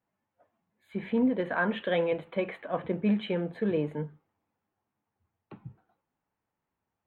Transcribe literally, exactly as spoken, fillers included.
Sie findet es anstrengend, Text auf dem Bildschirm zu lesen.